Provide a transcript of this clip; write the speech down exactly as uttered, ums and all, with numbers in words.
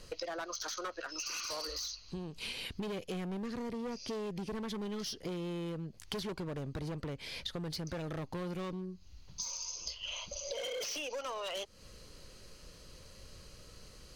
per a la nostra zona, per als nostres pobles. Mm. Mire, eh, a mi m'agradaria que diguera més o menys eh, què és el que veurem. Per exemple, es comencem per al rocòdrom. Eh, sí, bueno... Eh...